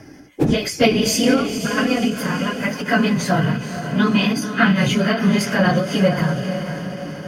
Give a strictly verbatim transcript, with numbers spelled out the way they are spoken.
L'expedició va realitzar-la pràcticament sola, només amb l'ajuda d'un escalador tibetà.